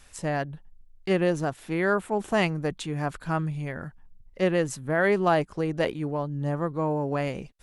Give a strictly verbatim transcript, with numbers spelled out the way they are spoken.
said, "It is a fearful thing that you have come here. It is very likely that you will never go away."